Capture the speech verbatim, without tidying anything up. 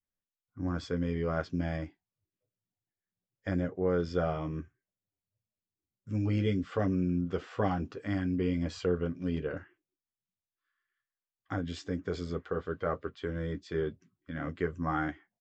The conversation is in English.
I want to say maybe last May. And it was um, leading from the front and being a servant leader. I just think this is a perfect opportunity to, you know, give my